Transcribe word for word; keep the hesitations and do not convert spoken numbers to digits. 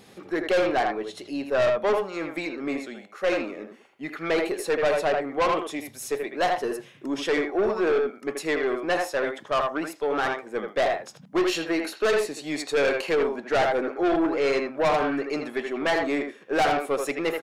the game language to either Bosnian, Vietnamese or Ukrainian, you can make it so by typing one or two specific letters, it will show you all the materials necessary to craft respawn anchors and beds, which are the explosives used to kill the dragon, all in one individual menu, allowing for significant